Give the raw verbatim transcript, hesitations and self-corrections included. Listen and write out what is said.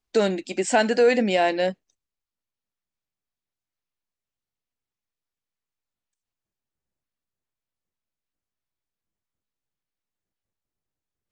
döndü gibi. Sende de öyle mi yani?